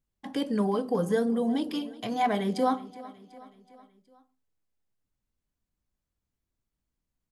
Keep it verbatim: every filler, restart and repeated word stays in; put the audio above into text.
Kết nối của Dương Domic ấy, em nghe bài đấy chưa?